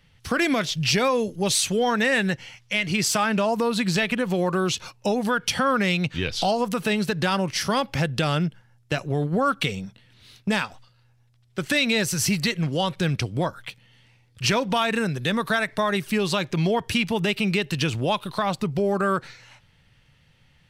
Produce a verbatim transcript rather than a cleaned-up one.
Pretty much Joe was sworn in and he signed all those executive orders overturning yes. all of the things that Donald Trump had done that were working. Now, the thing is, is he didn't want them to work. Joe Biden and the Democratic Party feels like the more people they can get to just walk across the border,